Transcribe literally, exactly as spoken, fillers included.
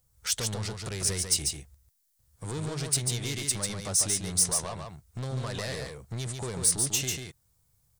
что может произойти. Вы можете не верить моим последним словам, но умоляю, ни в коем случае